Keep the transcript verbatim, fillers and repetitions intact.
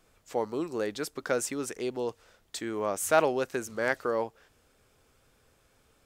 for Moonglade, just because he was able to uh, settle with his macro